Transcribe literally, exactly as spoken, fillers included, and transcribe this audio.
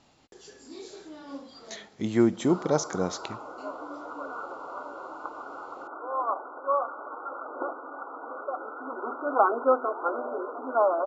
ютуб раскраски